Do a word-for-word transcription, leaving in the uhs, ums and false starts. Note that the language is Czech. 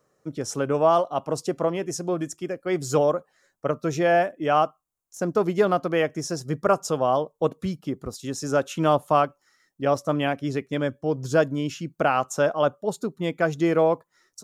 tě sledoval a prostě pro mě ty jsi byl vždycky takový vzor, protože já jsem to viděl na tobě, jak ty ses vypracoval od píky, prostě, že jsi začínal fakt, dělal jsi tam nějaký, řekněme, podřadnější práce, ale postupně každý rok,